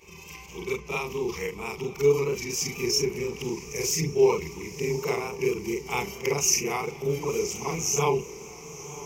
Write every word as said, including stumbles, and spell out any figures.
O deputado Renato Câmara disse que esse evento é simbólico e tem o caráter de agraciar compras mais altas